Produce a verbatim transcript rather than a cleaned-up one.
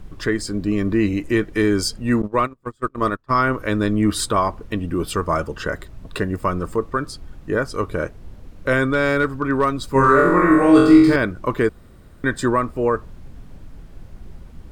chase in D and D, it is you run for a certain amount of time and then you stop and you do a survival check. Can you find their footprints? Yes? Okay. And then everybody runs for... Everybody roll a D ten. Okay. Minutes you run for...